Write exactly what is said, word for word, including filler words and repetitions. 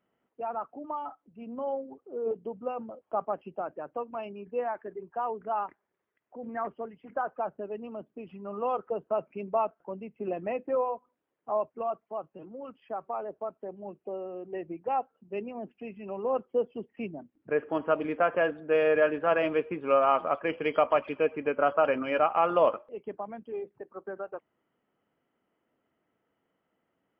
Iar acum, din nou, dublăm capacitatea. Tocmai în ideea că din cauza cum ne-au solicitat ca să venim în sprijinul lor, că s-au schimbat condițiile meteo, au plouat foarte mult și apare foarte mult levigat, venim în sprijinul lor să susținem. Responsabilitatea de realizare a investițiilor, a, a creșterii capacității de tratare, nu era a lor. Echipamentul este proprietatea